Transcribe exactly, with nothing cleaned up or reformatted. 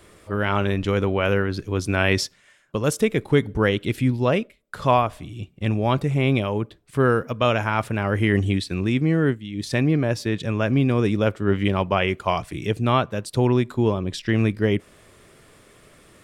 around and enjoy the weather. It was, it was nice. But let's take a quick break. If you like coffee and want to hang out for about a half an hour here in Houston, leave me a review, send me a message, and let me know that you left a review and I'll buy you coffee. If not, that's totally cool. I'm extremely grateful.